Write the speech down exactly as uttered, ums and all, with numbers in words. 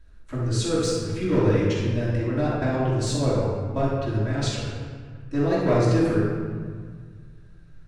from the service of the feudal age in that they were not bound to the soil, but to the master. They likewise differed